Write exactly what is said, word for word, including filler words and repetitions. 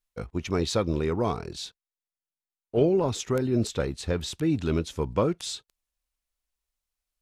which may suddenly arise. All Australian states have speed limits for boats